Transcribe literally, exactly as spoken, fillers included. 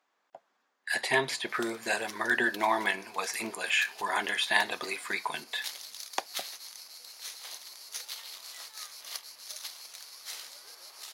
Attempts to prove that a murdered Norman was English were understandably frequent.